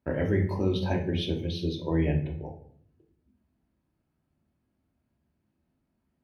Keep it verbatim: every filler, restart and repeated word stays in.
for every closed hypersurface is orientable.